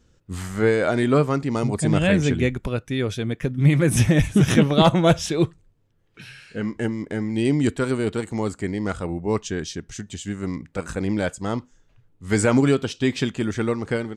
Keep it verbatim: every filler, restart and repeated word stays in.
ואני לא הבנתי מה הם רוצים מהחיים שלי. כנראה זה גג פרטי, או שהם מקדמים את זה, זה חברה או משהו. הם, הם, הם נהיים יותר ויותר כמו הזקנים מהחבובות, ש, שפשוט יושבים וטרחנים לעצמם, וזה אמור להיות השטיק של כאילו של לון מקרן,